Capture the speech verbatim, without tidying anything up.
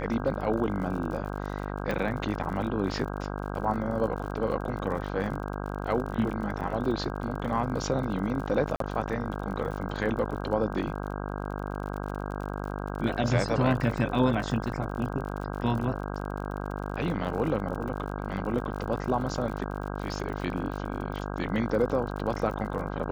تقريبا اول ما الرانك يتعمل له ريست. طبعا انا ببقى كنت ببقى كونكرر فاهم، اول ما يتعمل له ريست ممكن اقعد مثلا يومين ثلاثه ارفع تاني الكونكرر. انت متخيل بقى كنت بقعد قد ايه بس طبعا كان في الاول عشان تطلع كونكر بتقعد وقت. ايوه ما انا بقول لك ما انا بقول لك ما انا بقول لك كنت بطلع مثلا في في في, في اليومين ثلاثه كنت بطلع كونكرر. فانا